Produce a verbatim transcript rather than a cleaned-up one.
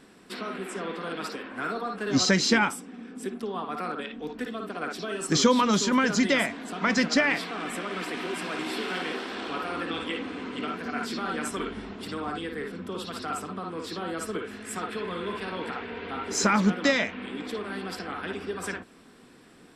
一緒一緒。で昌磨の後ろまでついて前ちゃいっちゃえ。にばん手から千葉康信、昨日は逃げて奮闘しましたさんばんの千葉康信。さあ今日の動きはどうか。さあ振って内を狙いましたが入りきれません。